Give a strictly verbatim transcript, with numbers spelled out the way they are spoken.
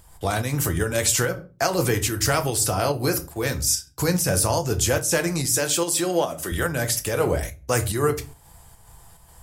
Planning for your next trip? Elevate your travel style with Quince. Quince has all the jet-setting essentials you'll want for your next getaway, like Europe.